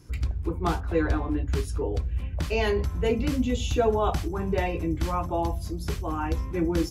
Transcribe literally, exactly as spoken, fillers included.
with Montclair Elementary School. And they didn't just show up one day and drop off some supplies. There was